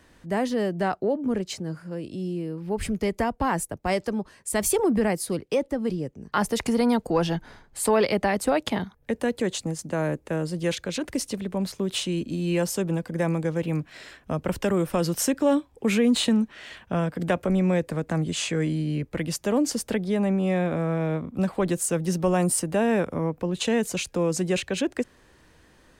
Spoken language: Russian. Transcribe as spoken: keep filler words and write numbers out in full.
даже до обморочных, и, в общем-то, это опасно. Поэтому совсем убирать соль – это вредно. А с точки зрения кожи, соль – это отеки? Это отечность, да, это задержка жидкости в любом случае, и особенно, когда мы говорим про вторую фазу цикла у женщин, когда помимо этого там еще и прогестерон с эстрогенами находится в дисбалансе, да, получается, что задержка жидкости